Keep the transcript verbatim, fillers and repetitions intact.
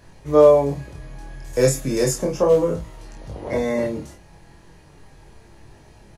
Evo S P S controller, and